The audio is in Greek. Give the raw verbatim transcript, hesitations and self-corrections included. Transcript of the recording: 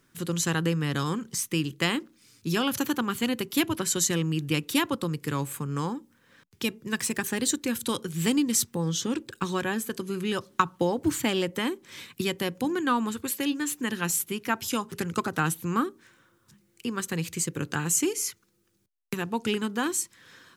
των σαράντα ημερών, στείλτε. Για όλα αυτά θα τα μαθαίνετε και από τα social media και από το μικρόφωνο. Και να ξεκαθαρίσω ότι αυτό δεν είναι sponsored, αγοράζετε το βιβλίο από όπου θέλετε. Για τα επόμενα όμως, όποιος θέλει να συνεργαστεί κάποιο ηλεκτρονικό κατάστημα, είμαστε ανοιχτοί σε προτάσεις. Και θα πω κλείνοντας